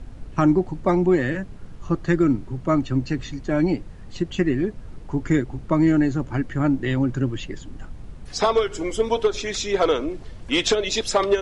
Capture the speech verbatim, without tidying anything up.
한국 국방부의 허태근 국방정책실장이 십칠일 국회 국방위원회에서 발표한 내용을 들어보시겠습니다. 삼월 중순부터 실시하는 이천이십삼 년